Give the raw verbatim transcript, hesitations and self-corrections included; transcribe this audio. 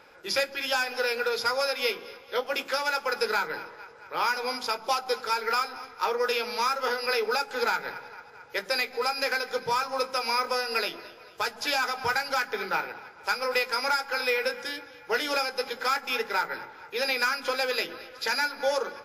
இசைப்பிரியா என்கிற எங்களுடைய சகோதரியை எப்படி கேவலப்படுத்துகிறார்கள். ராணுவம் சப்பாத்து கால்களால் அவர்களுடைய மார்பகங்களை உலக்குகிறார்கள். எத்தனை குழந்தைகளுக்கு பால் கொடுத்த மார்பகங்களை பச்சையாக படம் காட்டுகின்றார்கள். தங்களுடைய கமராக்களில் எடுத்து வெளி உலகத்துக்கு காட்டி இருக்கிறார்கள். இதனை நான் சொல்லவில்லை. சேனல் போர்